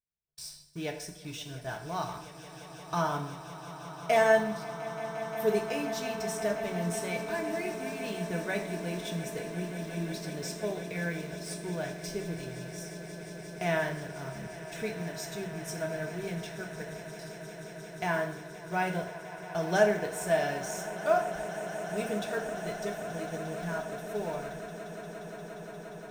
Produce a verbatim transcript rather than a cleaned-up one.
the execution of that law. Um, and for the A G to step in and say, I'm rereading the regulations that we used in this whole area of school activities and um, treatment of students, and I'm going to reinterpret it and write a, a letter that says, oh, we've interpreted it differently than we have before.